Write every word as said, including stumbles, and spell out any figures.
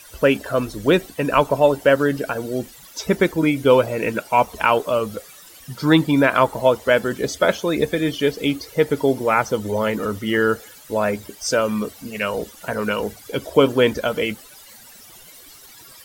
plate comes with an alcoholic beverage, I will typically go ahead and opt out of drinking that alcoholic beverage, especially if it is just a typical glass of wine or beer, like some, you know, I don't know, equivalent of a